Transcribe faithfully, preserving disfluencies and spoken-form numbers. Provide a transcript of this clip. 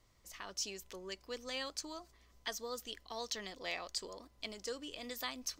is how to use the liquid layout tool as well as the alternate layout tool in Adobe InDesign